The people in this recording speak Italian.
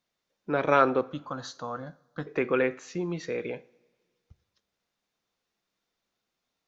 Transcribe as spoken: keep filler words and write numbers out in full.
Narrando piccole storie, pettegolezzi, miserie.